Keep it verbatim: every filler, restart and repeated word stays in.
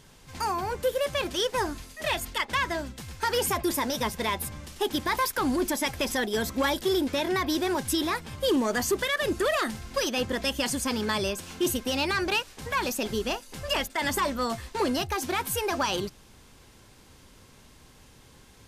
¡Oh, un tigre perdido! ¡Rescatado! Avisa a tus amigas Bratz. Equipadas con muchos accesorios, walkie, linterna, vive, mochila y modo superaventura. Cuida y protege a sus animales. Y si tienen hambre, dales el vive. Ya están a salvo. Muñecas Bratz in the Wild.